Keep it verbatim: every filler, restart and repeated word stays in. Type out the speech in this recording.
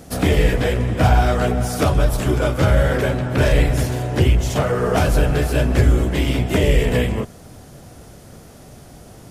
Skimming barren summits to the verdant plains, each horizon is a new beginning.